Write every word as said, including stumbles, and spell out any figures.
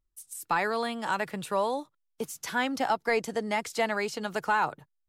spiraling out of control? It's time to upgrade to the next generation of the cloud.